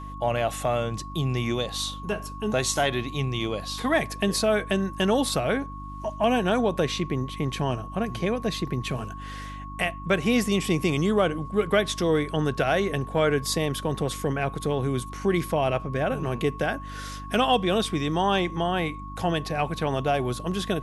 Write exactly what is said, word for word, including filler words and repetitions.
on our phones in the U S. That's and they stated in the U S. Correct. And yeah. so and, and also, I don't know what they ship in, in China. I don't care what they ship in China. Uh, but here's the interesting thing, and you wrote a great story on the day and quoted Sam Skontos from Alcatel, who was pretty fired up about it, and I get that. And I'll be honest with you, my my comment to Alcatel on the day was, I'm just going to